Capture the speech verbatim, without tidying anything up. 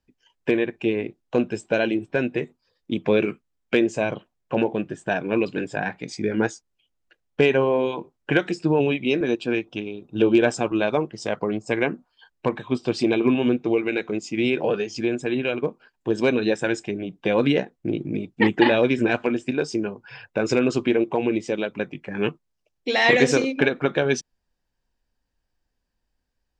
tener que contestar al instante y poder pensar cómo contestar, ¿no? Los mensajes y demás. Pero creo que estuvo muy bien el hecho de que le hubieras hablado, aunque sea por Instagram, porque justo si en algún momento vuelven a coincidir o deciden salir o algo, pues bueno, ya sabes que ni te odia, ni, ni, ni tú la odies, nada por el estilo, sino tan solo no supieron cómo iniciar la plática, ¿no? Porque Claro, eso sí. creo, creo que a veces